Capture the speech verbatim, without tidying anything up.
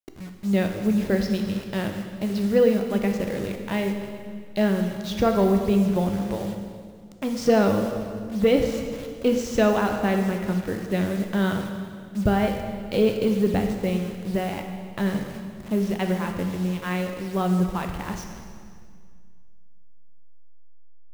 know when you first meet me. Um, and it's really, like I said earlier, I um, struggle with being vulnerable. And so this is so outside of my comfort zone, um, but it is the best thing that um, has ever happened to me. I love the podcast.